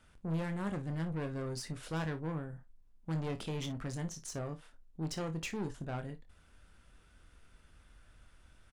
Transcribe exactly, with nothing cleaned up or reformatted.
We are not of the number of those who flatter war. When the occasion presents itself, we tell the truth about it.